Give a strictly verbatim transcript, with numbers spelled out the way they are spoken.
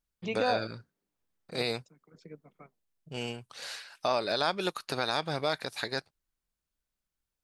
جيجا. بقى ايه. كانت كويسة جدا فعلا. مم. اه الالعاب اللي كنت بلعبها بقى كانت حاجات